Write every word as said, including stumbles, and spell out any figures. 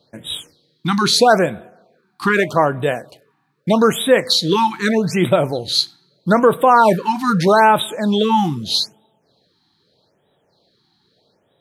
Number seven, credit card debt. Number six, low energy levels. Number five, overdrafts and loans.